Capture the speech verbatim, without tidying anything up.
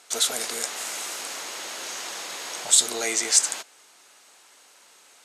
Best way to do it. Also the laziest.